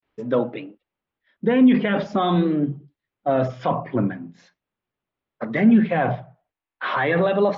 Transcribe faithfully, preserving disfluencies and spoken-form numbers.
doping. Then you have some uh, supplements. But then you have higher level of